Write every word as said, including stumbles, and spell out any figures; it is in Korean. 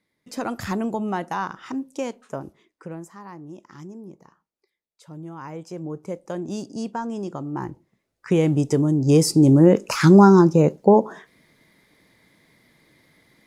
처럼 가는 곳마다 함께했던 그런 사람이 아닙니다. 전혀 알지 못했던 이 이방인이건만 그의 믿음은 예수님을 당황하게 했고